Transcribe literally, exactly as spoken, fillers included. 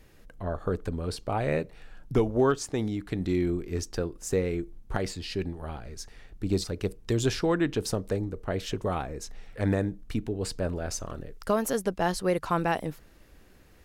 are hurt the most by it. The worst thing you can do is to say prices shouldn't rise, because like if there's a shortage of something, the price should rise, and then people will spend less on it. Cohen says the best way to combat inflation